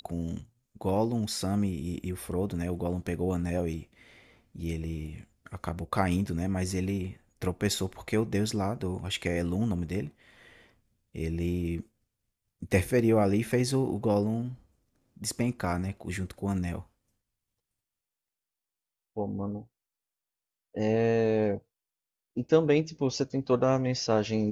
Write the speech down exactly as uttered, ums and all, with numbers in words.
com Gollum, Sam e, e o Frodo, né? O Gollum pegou o anel e, e ele acabou caindo, né? Mas ele tropeçou porque o deus lá, do, acho que é Elun o nome dele, ele interferiu ali e fez o, o Gollum despencar, né? co- Junto com o anel. Pô, mano. É... E também, tipo, você tem toda a mensagem